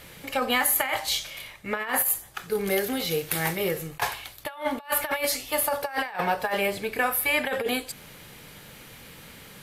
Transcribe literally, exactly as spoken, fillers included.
Que alguém acerte, mas do mesmo jeito, não é mesmo? Então, basicamente, o que essa toalha é? Uma toalhinha de microfibra, bonita.